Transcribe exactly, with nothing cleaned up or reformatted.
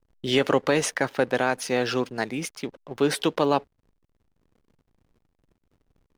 Європейська федерація журналістів виступила